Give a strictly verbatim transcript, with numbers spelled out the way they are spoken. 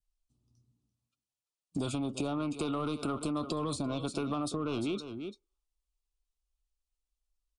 Definitivamente, Lore, creo que no todos los N F Ts van a sobrevivir.